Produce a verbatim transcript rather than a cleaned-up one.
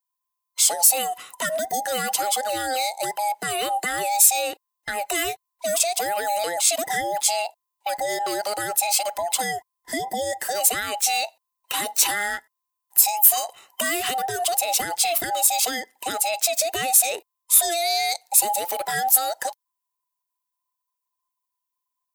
首先，他们不可产生的网络会比别人大一些。二该有时只会有临时的控制，如果没有得到及时的补充，后果可想而知。咔嚓。其次，该还能帮助减少脂肪的吸收，调节脂质代谢，所以现在服的帮助可